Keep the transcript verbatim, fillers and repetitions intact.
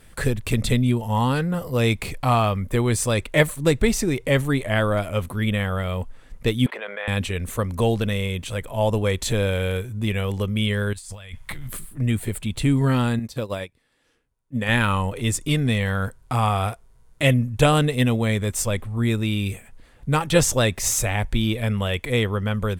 could continue on. Like um there was like ev- like basically every era of Green Arrow that you can imagine, from Golden Age like all the way to, you know, Lemire's like f- New fifty-two run to like now, is in there uh and done in a way that's like really not just like sappy and like, hey, remember